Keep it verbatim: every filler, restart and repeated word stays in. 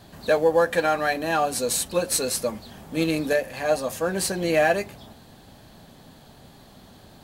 that we're working on right now is a split system, meaning that it has a furnace in the attic